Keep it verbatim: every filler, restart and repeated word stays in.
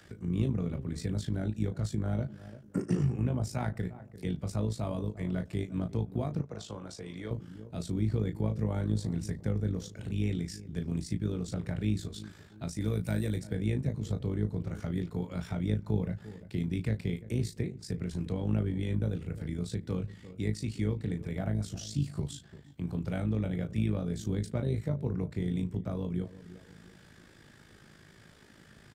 miembro de la Policía Nacional y ocasionara una masacre el pasado sábado en la que mató cuatro personas e hirió a su hijo de cuatro años en el sector de Los Rieles del municipio de Los Alcarrizos. Así lo detalla el expediente acusatorio contra Javier, Javier Cora, que indica que este se presentó a una vivienda del referido sector y exigió que le entregaran a sus hijos, encontrando la negativa de su expareja, por lo que el imputado abrió